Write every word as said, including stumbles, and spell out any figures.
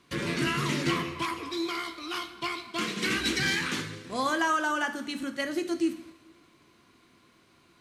Hola, hola, hola, tutti frutteros y tutti